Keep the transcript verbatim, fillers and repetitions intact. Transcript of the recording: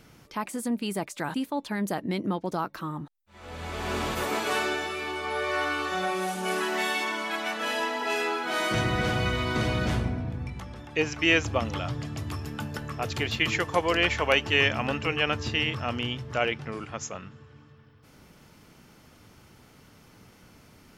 Taxes and fees extra. See full terms at mint mobile dot com. S B S Bangla আজকের শীর্ষ খবরে সবাইকে আমন্ত্রণ জানাচ্ছি। আমি তারেক নুরুল হাসান।